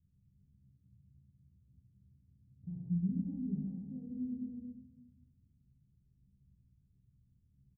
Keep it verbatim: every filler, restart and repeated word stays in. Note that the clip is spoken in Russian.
Как мило, я тоже иду.